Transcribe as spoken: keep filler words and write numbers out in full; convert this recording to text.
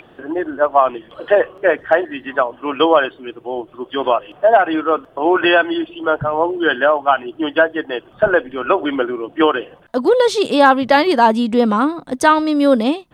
နေ့လက်ကနေအထက်ကဲခိုင်းစီကြောင့်သူတို့လောက်ရတဲ့ဆိုတဲ့သဘောကိုသူတို့ပြောသွားတယ်အဲ့ဒါတွေတော့ဘိုးလေယာမီစီမံခန့်ခွဲမှုရဲ့လက်အောက်ကနေညွှန်ကြားချက်နဲ့ဆက်လက်ပြီးတော့လုပ်ပေးမယ်လို့တော့ပြောတယ်အခုလက်ရှိ A R တိုင်းဒေသကြီးအတွင်းမှာအကြောင်းမျိုးမျိုးနဲ့